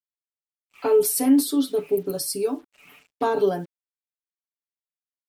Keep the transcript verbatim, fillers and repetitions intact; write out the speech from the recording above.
Els censos de població parlen